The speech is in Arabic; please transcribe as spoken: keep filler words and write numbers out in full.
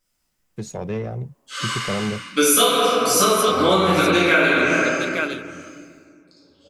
في السعوديه يعني مفيش الكلام ده. بالظبط بالظبط، ما هو احنا بنرجع لل